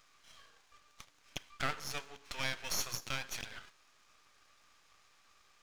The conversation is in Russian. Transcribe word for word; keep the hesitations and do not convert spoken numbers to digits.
Как зовут твоего создателя?